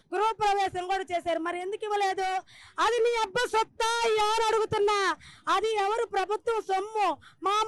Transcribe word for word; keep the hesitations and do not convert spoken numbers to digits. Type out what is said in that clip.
గృహప్రవేశం కూడా చేశారు. మరి ఎందుకు ఇవ్వలేదు? అది నీ అబ్బ సొత్తా అని అడుగుతున్నా. అది ఎవరు ప్రభుత్వం సొమ్ము. మా